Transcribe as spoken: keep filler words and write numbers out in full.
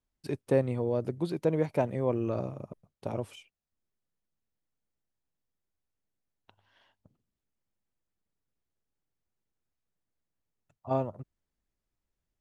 الجزء التاني، هو ده الجزء التاني بيحكي عن ايه ولا تعرفش؟ اه،